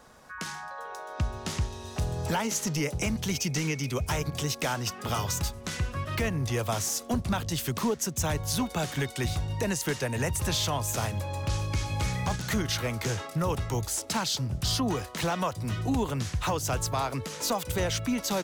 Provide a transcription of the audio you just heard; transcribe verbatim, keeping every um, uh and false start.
Leiste dir endlich die Dinge, die du eigentlich gar nicht brauchst. Gönn dir was und mach dich für kurze Zeit superglücklich, denn es wird deine letzte Chance sein. Ob Kühlschränke, Notebooks, Taschen, Schuhe, Klamotten, Uhren, Haushaltswaren, Software, Spielzeug